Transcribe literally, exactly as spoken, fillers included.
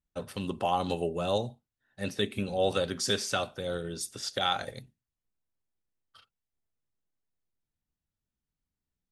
out from the bottom of a well and thinking all that exists out there is the sky.